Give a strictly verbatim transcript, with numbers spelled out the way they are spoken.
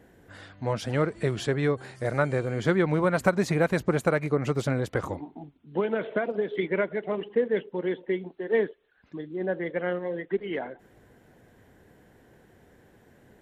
Monseñor Eusebio Hernández. Don Eusebio, muy buenas tardes y gracias por estar aquí con nosotros en El Espejo. Buenas tardes y gracias a ustedes por este interés. Me llena de gran alegría.